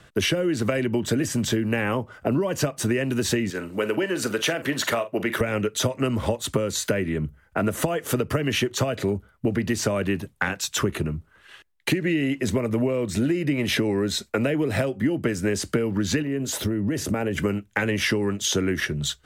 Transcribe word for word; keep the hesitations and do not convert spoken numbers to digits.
The show is available to listen to now and right up to the end of the season, when the winners of the Champions Cup will be crowned at Tottenham Hotspur Stadium, and the fight for the Premiership title will be decided at Twickenham. Q B E is one of the world's leading insurers, and they will help your business build resilience through risk management and insurance solutions.